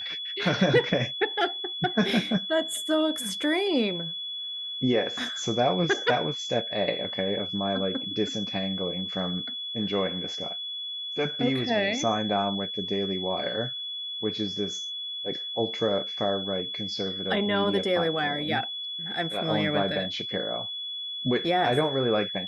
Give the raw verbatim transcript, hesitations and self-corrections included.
Okay. That's so extreme. Yes. So that was that was step A, okay, of my like disentangling from enjoying the sky. Step B was when I Okay. signed on with the Daily Wire, which is this like ultra far right I conservative know the media Daily Wire. platform Yeah, I'm uh, familiar owned by with Ben it. Shapiro. Which I Yes. don't really like Ben